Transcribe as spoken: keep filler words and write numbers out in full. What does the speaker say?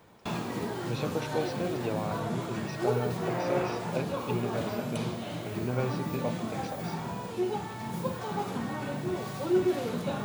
Vysokoškolské vzdělání získal na Texas Tech University a University of Texas.